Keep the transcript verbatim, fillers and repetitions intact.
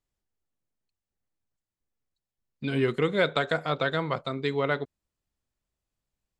No, yo creo que ataca, atacan bastante igual a